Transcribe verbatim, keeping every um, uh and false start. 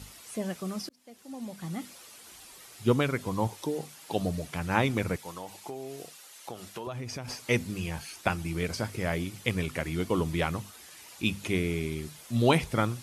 ¿Se reconoce usted como mocaná? Yo me reconozco como mocaná y me reconozco con todas esas etnias tan diversas que hay en el Caribe colombiano y que muestran